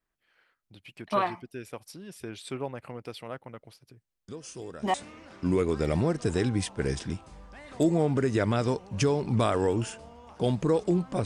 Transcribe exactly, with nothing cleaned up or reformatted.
Depuis que Ouais. ChatGPT est sorti, c'est ce genre d'incrémentation-là qu'on a constaté. Dos horas luego de la muerte de Elvis Presley, un hombre llamado John Burroughs compró un